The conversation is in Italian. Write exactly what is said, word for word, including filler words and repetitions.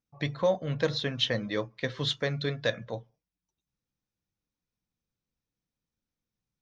Appiccò un terzo incendio, che fu spento in tempo.